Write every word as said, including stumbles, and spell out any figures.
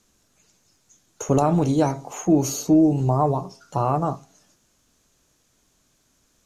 普拉穆迪亚库苏马瓦达纳。